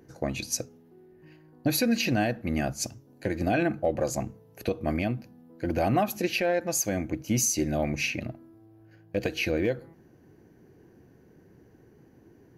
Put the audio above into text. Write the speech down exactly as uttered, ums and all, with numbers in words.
закончится. Но все начинает меняться кардинальным образом в тот момент, когда она встречает на своем пути сильного мужчину. Этот человек